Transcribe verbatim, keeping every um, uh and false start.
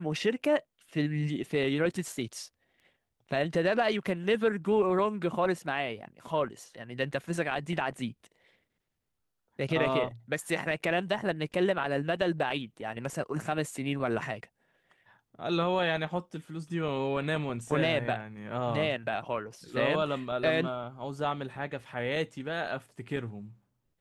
وشركه في ال في اليونايتد ستيتس. فانت ده بقى you can never go wrong خالص معاه، يعني خالص، يعني ده انت فلوسك هتزيد هتزيد ده كده كده. اه بس احنا الكلام ده احنا بنتكلم على المدى البعيد، يعني مثلا قول خمس سنين ولا حاجه. اللي هو يعني حط الفلوس دي وانام وانساها ونام بقى، يعني اه. نام بقى خالص، اللي هو فاهم؟ لما آه، لما عاوز اعمل حاجة في حياتي بقى افتكرهم.